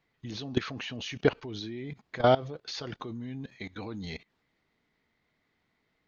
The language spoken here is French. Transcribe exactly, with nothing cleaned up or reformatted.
Ils ont des fonctions superposées: cave, salle commune et grenier.